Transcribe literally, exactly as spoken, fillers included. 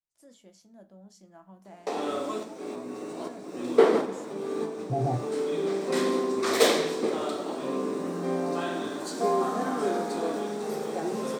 自学新的东西，然后再